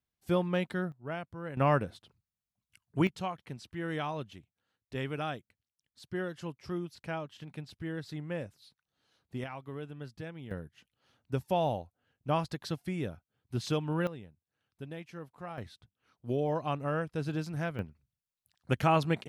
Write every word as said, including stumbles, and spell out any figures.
filmmaker, rapper, and artist. We talked conspiriology, David Icke, spiritual truths couched in conspiracy myths, the algorithm as demiurge, the fall, Gnostic Sophia, the Silmarillion, the nature of Christ, war on earth as it is in heaven, the cosmic